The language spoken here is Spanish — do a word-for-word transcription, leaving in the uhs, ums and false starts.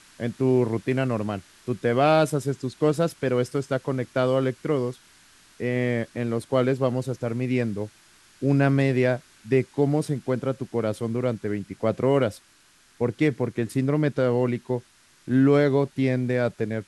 en tu rutina normal. Tú te vas, haces tus cosas, pero esto está conectado a electrodos eh, en los cuales vamos a estar midiendo una media de cómo se encuentra tu corazón durante veinticuatro horas. ¿Por qué? Porque el síndrome metabólico luego tiende a tener